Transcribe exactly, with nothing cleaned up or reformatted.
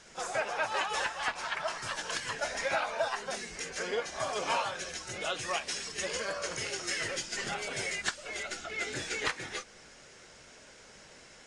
That's right.